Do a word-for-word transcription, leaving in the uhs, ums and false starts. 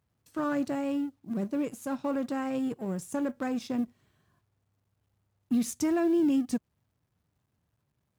Friday, whether it's a holiday or a celebration, you still only need to